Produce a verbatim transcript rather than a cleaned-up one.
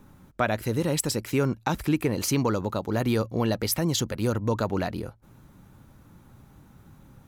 Para acceder a esta sección, haz clic en el símbolo Vocabulario o en la pestaña superior Vocabulario.